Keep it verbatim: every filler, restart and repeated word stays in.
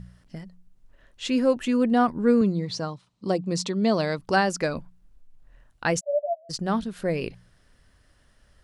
said. She hoped you would not ruin yourself, like Mister Miller of Glasgow. I was not afraid.